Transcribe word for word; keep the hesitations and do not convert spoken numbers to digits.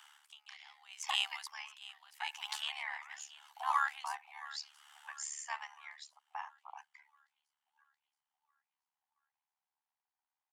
Always game was game was like the years, or his five years, but seven years of bad luck.